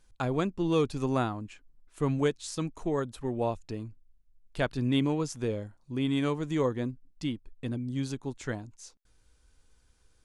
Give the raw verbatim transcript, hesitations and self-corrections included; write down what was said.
I went below to the lounge, from which some chords were wafting. Captain Nemo was there, leaning over the organ, deep in a musical trance.